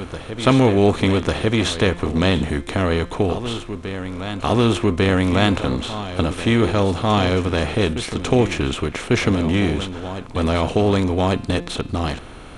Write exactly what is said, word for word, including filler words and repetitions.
Some were walking with the heavy step of men who carry a corpse. Others were bearing lanterns, and a few held high over their heads the torches which fishermen use when they are hauling the white nets at night.